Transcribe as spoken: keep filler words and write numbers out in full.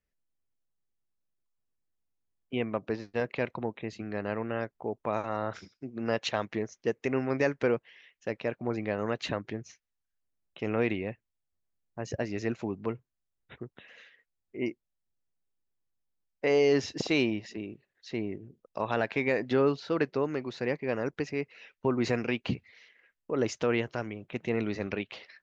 Y Mbappé se va a quedar como que sin ganar una copa, una Champions. Ya tiene un mundial, pero se va a quedar como sin ganar una Champions. ¿Quién lo diría? Así, así es el fútbol. Y es, sí, sí, sí. Ojalá que ga- yo sobre todo me gustaría que ganara el P S G por Luis Enrique, por la historia también que tiene Luis Enrique.